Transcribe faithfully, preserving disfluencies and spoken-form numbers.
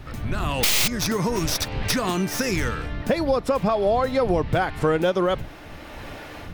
Now, here's your host, John Thayer. Hey, what's up? How are you? We're back for another episode.